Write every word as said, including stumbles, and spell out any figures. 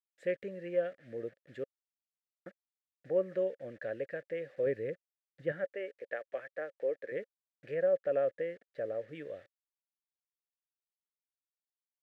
ᱥᱮᱴᱤᱝ ᱨᱮᱭᱟᱜ ᱢᱩᱲᱩᱫ ᱡᱚ ᱵᱚᱞ ᱫᱚ ᱚᱱᱠᱟ ᱞᱮᱠᱟᱛᱮ ᱦᱚᱭ ᱨᱮ ᱡᱟᱦᱟᱸᱛᱮ ᱮᱴᱟᱜ ᱯᱟᱦᱴᱟ ᱠᱳᱨᱴ ᱨᱮ ᱜᱷᱮᱨᱟᱣ ᱛᱟᱞᱟᱛᱮ ᱪᱟᱞᱟᱣ ᱦᱩᱭᱩᱜᱼᱟ ᱾